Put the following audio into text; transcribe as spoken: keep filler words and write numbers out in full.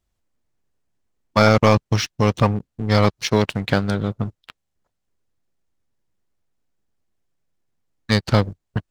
Bayağı rahat, hoş bir ortam yaratmış olursun kendine zaten. Ne tabii.